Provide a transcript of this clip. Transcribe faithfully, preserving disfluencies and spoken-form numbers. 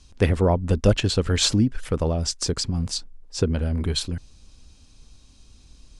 They have robbed the Duchess of her sleep for the last six months, said Madame Goesler.